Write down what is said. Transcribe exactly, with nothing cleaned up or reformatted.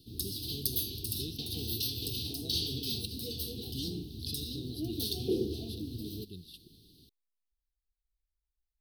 industry.